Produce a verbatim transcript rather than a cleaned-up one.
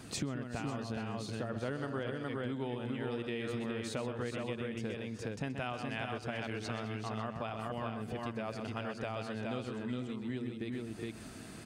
two hundred thousand subscribers. I remember, I remember at Google in the early days when we were celebrating getting to ten thousand advertisers on, on our platform, and fifty thousand, one hundred thousand, and those are really, really big, really big